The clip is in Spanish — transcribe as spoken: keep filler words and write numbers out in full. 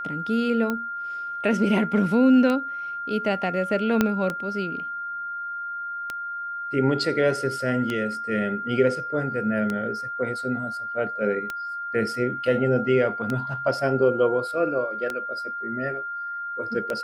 tranquilo, respirar profundo y tratar de hacer lo mejor posible. Sí, muchas gracias, Angie, este, y gracias por entenderme. A veces pues eso nos hace falta, de, de decir que alguien nos diga, pues no estás pasando lo vos solo, ya lo pasé primero, o estoy pasando